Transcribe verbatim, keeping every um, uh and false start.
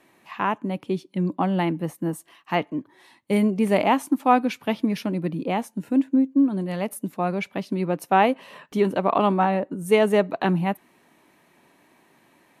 hartnäckig im Online-Business halten. In dieser ersten Folge sprechen wir schon über die ersten fünf Mythen und in der letzten Folge sprechen wir über zwei, die uns aber auch nochmal sehr, sehr am Herzen